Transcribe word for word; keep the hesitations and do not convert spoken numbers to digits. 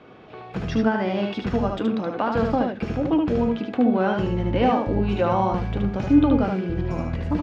중간에 기포가 좀 덜 빠져서 이렇게 뽀글뽀글 기포 모양이 있는데요. 오히려 좀 더 생동감이 있는 것 같아서